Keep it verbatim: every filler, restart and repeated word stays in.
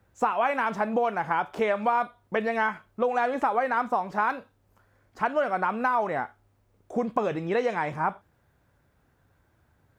สระว่ายน้ำชั้นบนนะครับเคลมว่าเป็นยังไงโรงแรมมีสระว่ายน้ำสองชั้นชั้นบนกับน้ำเน่าเนี่ยคุณเปิดอย่างนี้ได้ยังไงครับ